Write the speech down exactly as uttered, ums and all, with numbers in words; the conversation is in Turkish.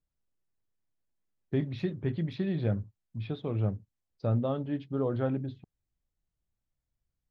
Peki bir şey, peki bir şey diyeceğim. Bir şey soracağım. Sen daha önce hiç böyle hocayla bir